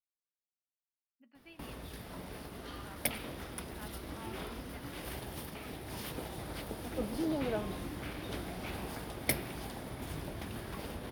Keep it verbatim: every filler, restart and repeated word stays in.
The pavilion 아까 무슨 얘기를 하는 거야?